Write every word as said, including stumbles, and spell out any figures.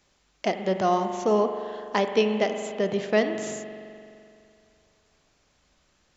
at the door. So I think that's the difference.